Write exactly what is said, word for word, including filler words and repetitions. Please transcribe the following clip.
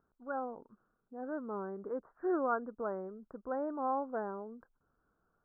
Well, never mind. It's true I'm to blame, to blame all round."